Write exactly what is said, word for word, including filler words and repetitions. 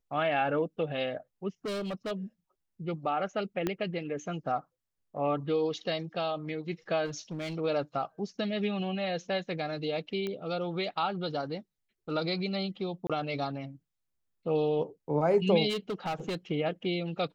हाँ यार वो तो है। उस मतलब जो बारह साल पहले का जनरेशन था, और जो उस टाइम का म्यूजिक का इंस्ट्रूमेंट वगैरह था, उस समय भी उन्होंने ऐसा ऐसा गाना दिया कि अगर वो वे आज बजा दे तो लगेगी नहीं कि वो पुराने गाने हैं। तो वही उनमें तो। ये तो खासियत थी यार कि उनका